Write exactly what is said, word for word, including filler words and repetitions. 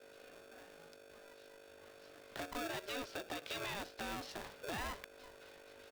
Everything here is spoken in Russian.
Какой родился, таким и остался, да?